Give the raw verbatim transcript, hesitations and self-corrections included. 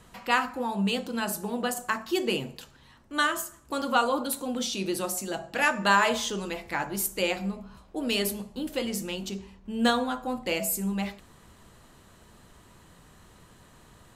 ficar com aumento nas bombas aqui dentro. Mas, quando o valor dos combustíveis oscila para baixo no mercado externo, o mesmo, infelizmente, não acontece no mercado.